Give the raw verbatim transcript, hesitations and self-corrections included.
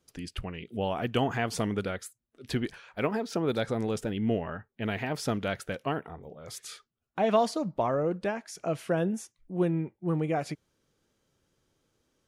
these twenty. Well, I don't have some of the decks to be. I don't have some of the decks on the list anymore, and I have some decks that aren't on the list. I have also borrowed decks of friends when when we got to.